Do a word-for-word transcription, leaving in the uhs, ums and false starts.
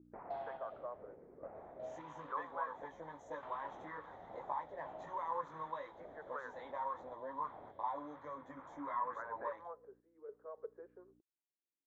Check our confidence. Seasoned big water fisherman said last year, if I can have two hours in the lake versus eight hours in the river, I will go do two hours in the lake. Want to see you at competition?